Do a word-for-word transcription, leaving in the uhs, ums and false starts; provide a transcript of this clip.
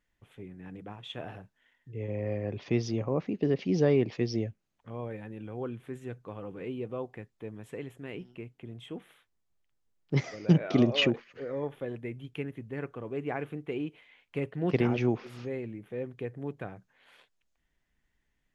حرفيا يعني بعشقها. يا الفيزياء، هو في في في زي الفيزياء. اه يعني اللي هو الفيزياء الكهربائية بقى، وكانت مسائل اسمها ايه، ك- كلينشوف ولا اه اه كلينشوف. اه فدي دي كانت الدايرة الكهربائية دي، عارف انت ايه، كانت متعة كرنجوف. بالنسبة لي، فاهم، كانت متعة.